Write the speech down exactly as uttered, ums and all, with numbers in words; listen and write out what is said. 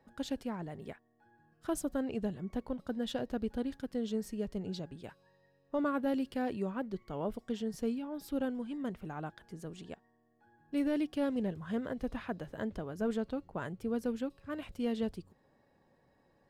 المناقشة علانية، خاصة إذا لم تكن قد نشأت بطريقة جنسية إيجابية. ومع ذلك يعد التوافق الجنسي عنصرا مهما في العلاقة الزوجية. لذلك من المهم أن تتحدث أنت وزوجتك وأنت وزوجك عن احتياجاتكم،